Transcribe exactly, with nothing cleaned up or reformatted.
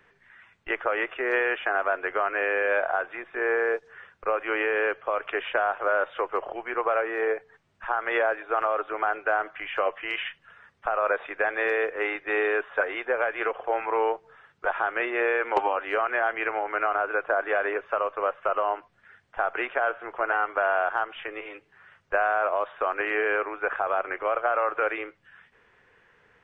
یکایک شنوندگان عزیز رادیوی پارک شهر و صبح خوبی رو برای همه عزیزان آرزومندم. پیشاپیش فرارسیدن عید سعید قدیر و خم رو و همه موالیان امیرالمؤمنان حضرت علی علیه السلام تبریک عرض میکنم و همچنین در آستانه روز خبرنگار قرار داریم.